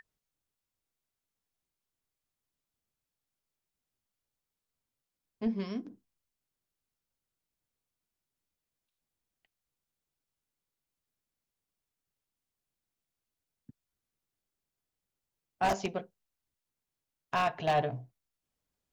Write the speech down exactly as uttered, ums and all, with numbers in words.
Ujú. Ah, sí, por- ah, claro.